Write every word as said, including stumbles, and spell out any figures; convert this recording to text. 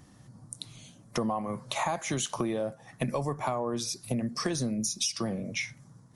Dormammu captures Clea and overpowers and imprisons Strange.